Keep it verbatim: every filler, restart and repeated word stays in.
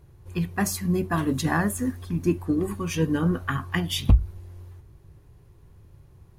Et passionné par le jazz, qu'il découvre jeune homme à Alger.